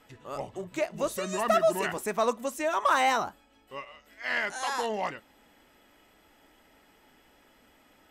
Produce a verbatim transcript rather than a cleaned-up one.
Uh, o quê? Você, você está você? É? Você falou que você ama ela. Uh, é, tá uh, bom, olha.